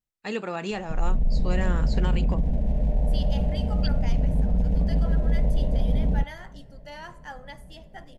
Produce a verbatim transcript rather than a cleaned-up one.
Ahí lo probaría, la verdad. Suena, suena rico. Sí, es rico, pero cae pesado. O sea, tú te comes una chicha y una empanada y tú te vas a una siesta